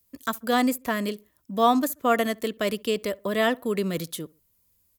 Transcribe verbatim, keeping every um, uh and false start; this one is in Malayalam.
അഫ്ഗാനിസ്ഥാനിൽ ബോംബ് സ്‌ഫോടനത്തിൽ പരിക്കേറ്റ് ഒരാൾ കൂടി മരിച്ചു.